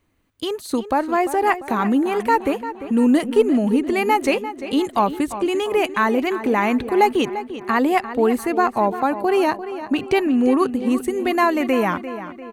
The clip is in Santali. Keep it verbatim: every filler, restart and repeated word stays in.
ᱤᱧ ᱥᱩᱯᱟᱨᱵᱷᱟᱭᱡᱟᱨᱟᱜ ᱠᱟᱹᱢᱤ ᱧᱮᱞ ᱠᱟᱛᱮ ᱱᱩᱱᱟᱹᱜ ᱜᱤᱧ ᱢᱩᱦᱤᱛ ᱞᱮᱱᱟ ᱡᱮ ᱤᱧ ᱚᱯᱷᱤᱥ ᱠᱞᱤᱱᱤᱝ ᱨᱮ ᱟᱞᱮᱨᱮᱱ ᱠᱞᱟᱭᱮᱱᱴ ᱠᱚ ᱞᱟᱹᱜᱤᱫ ᱟᱞᱮᱭᱟᱜ ᱯᱚᱨᱤᱥᱮᱵᱟ ᱚᱯᱷᱟᱨ ᱠᱚ ᱨᱮᱭᱟᱜ ᱢᱤᱫᱴᱟᱝ ᱢᱩᱲᱩᱫ ᱦᱤᱸᱥᱤᱧ ᱵᱮᱱᱟᱣ ᱞᱮᱫᱮᱭᱟ ᱾